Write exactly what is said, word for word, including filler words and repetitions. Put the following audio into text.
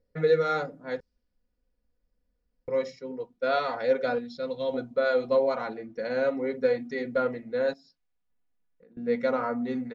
هيعمل ايه بقى؟ هيروح الشغل بتاع، هيرجع للسان غامض بقى، ويدور على الانتقام، ويبدأ ينتقم بقى من الناس اللي كانوا عاملين